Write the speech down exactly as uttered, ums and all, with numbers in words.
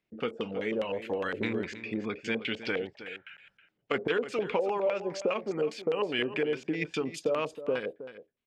put some weight on for it. He looks, he looks interesting. But there's some polarizing stuff in this film. You're going to see some stuff that